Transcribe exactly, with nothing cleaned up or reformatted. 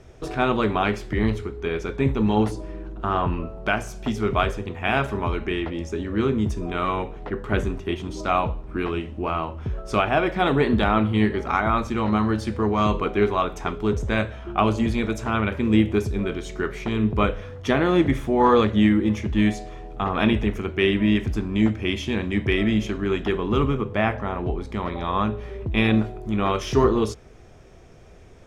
It's kind of like my experience with this. I think the most um, best piece of advice I can have for mother babies that you really need to know your presentation style really well. So I have it kind of written down here because I honestly don't remember it super well, but there's a lot of templates that I was using at the time, and I can leave this in the description. But generally, before like you introduce Um, anything for the baby, if it's a new patient, a new baby, you should really give a little bit of a background of what was going on, and you know, a short little